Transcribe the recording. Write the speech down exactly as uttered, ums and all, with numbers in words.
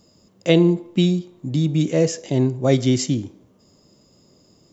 N P D B S and Y J C